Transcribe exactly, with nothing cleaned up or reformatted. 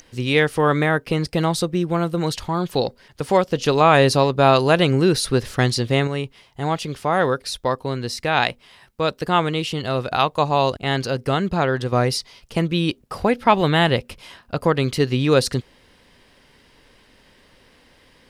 The year for Americans can also be one of the most harmful. The fourth of July is all about letting loose with friends and family and watching fireworks sparkle in the sky. But the combination of alcohol and a gunpowder device can be quite problematic, according to the U S Con-